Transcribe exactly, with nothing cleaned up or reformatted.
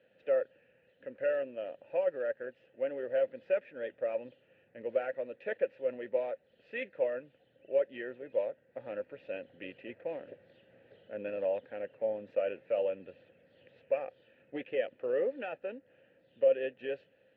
start comparing the hog records when we were having conception rate problems and go back on the tickets when we bought seed corn, what years we bought one hundred percent B T corn. And then it all kind of coincided, fell into spot. We can't prove nothing, but it just